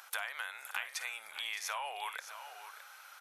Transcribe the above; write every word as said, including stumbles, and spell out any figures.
Damon, eighteen years old.